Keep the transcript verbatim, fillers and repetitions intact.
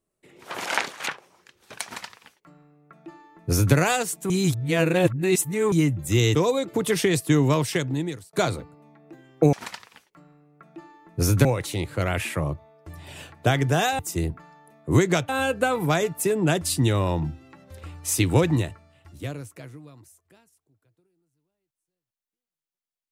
Здравствуй, я радостнее день. Готовы к путешествию в волшебный мир сказок? О, очень хорошо. Тогда вы готовы? Давайте начнем. Сегодня я расскажу вам сказку.